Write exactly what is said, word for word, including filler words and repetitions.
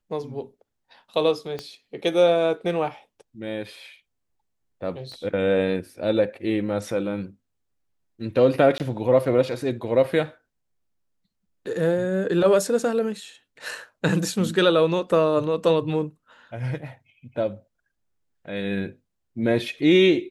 مظبوط. خلاص ماشي كده، اتنين واحد. ماشي. طب ماشي. آه، اسألك ايه مثلا؟ انت قلت مالكش في الجغرافيا، بلاش اسئلة جغرافيا. أه لو أسئلة سهلة ماشي. ما عنديش مشكلة لو نقطة نقطة مضمون. طب آه، ماشي. ايه